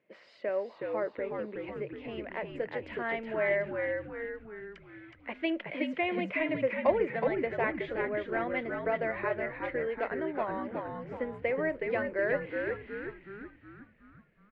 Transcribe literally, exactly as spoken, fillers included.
so heartbreaking because it came at such a time where I think his family kind of has always been like this, actually, where Roman and his brother haven't truly gotten along since they were younger.